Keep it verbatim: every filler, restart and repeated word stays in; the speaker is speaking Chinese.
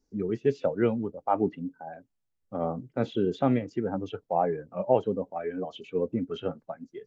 有一些小任务的发布平台，呃，但是上面基本上都是华人，而澳洲的华人老实说并不是很团结。